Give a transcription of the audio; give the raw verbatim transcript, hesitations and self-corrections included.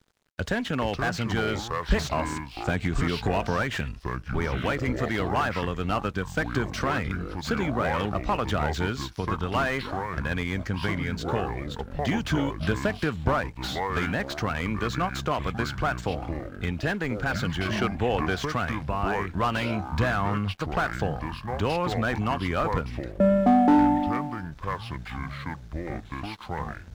Attention all passengers, pick off. Thank you for your cooperation. We are waiting for the arrival of another defective train. City Rail apologizes for the delay and any inconvenience caused. Due to defective brakes, the next train does not stop at this platform. Intending passengers should board this train by running down the platform. Doors may not be opened. Intending passengers should board this train.